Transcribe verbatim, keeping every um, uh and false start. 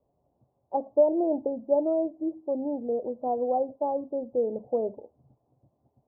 Actualmente ya no es disponible usar Wi-Fi desde el juego.